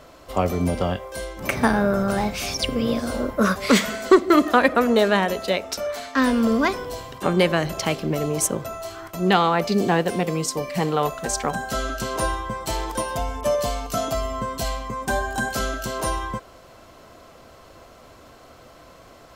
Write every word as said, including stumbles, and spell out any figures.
Fibre in my diet. Cholesterol. No, I've never had it checked. Um, what? I've never taken Metamucil. No, I didn't know that Metamucil can lower cholesterol.